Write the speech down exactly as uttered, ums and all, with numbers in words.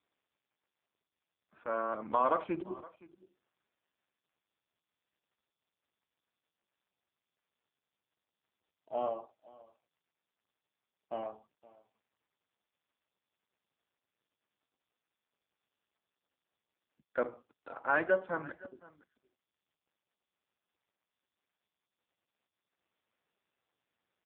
فما اعرفش دي. اه اه طب عايز افهم.